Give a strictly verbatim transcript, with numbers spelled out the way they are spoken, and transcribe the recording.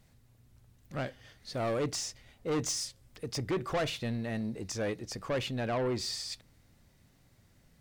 Right. So it's it's it's a good question, and it's a it's a question that always